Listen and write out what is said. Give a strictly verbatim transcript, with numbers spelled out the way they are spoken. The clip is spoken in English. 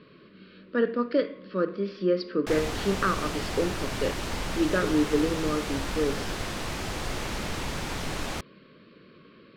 But the pocket for this year's program came out of his own pocket, without revealing more details.